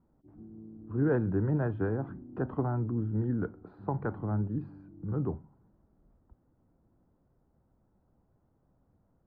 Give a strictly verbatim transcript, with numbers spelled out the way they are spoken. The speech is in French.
Ruelle des Ménagères, quatre-vingt-douze mille cent quatre-vingt-dix Meudon